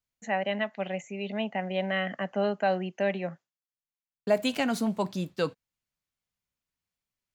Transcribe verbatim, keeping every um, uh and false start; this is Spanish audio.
Adriana, por recibirme y también a, a todo tu auditorio. Platícanos un poquito.